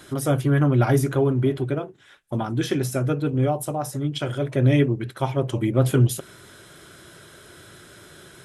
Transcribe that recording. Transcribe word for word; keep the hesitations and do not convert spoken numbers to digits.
مثلا في منهم اللي عايز يكون بيت وكده، فما عندوش الاستعداد انه يقعد سبع سنين شغال كنايب وبيتكحرت وبيبات في المستشفى